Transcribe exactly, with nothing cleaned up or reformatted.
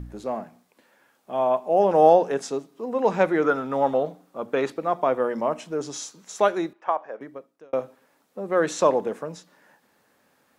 design. Uh, all in all, it's a, a little heavier than a normal uh, base, but not by very much. There's a slightly top-heavy, but uh, a very subtle difference.